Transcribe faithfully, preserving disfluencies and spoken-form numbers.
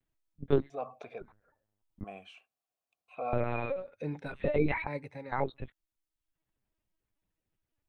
بالظبط كده. ماشي. فانت في اي حاجة تانية عاوز تفهم؟